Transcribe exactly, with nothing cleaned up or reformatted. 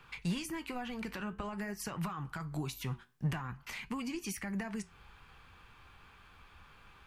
Есть знаки уважения, которые полагаются вам, как гостю? Да. Вы удивитесь, когда вы...